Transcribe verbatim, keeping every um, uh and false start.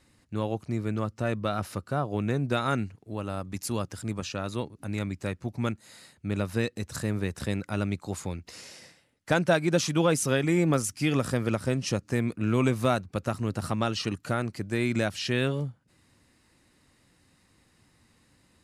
נועה רוקני ונועה טייב בהפקה, רונן דהן הוא על הביצוע הטכני בשעה הזו, אני עמיתי פוקמן, מלווה אתכם ואתכן על המיקרופון. כאן תאגיד השידור הישראלי מזכיר לכם ולכן שאתם לא לבד. פתחנו את החמ"ל של כאן כדי לאפשר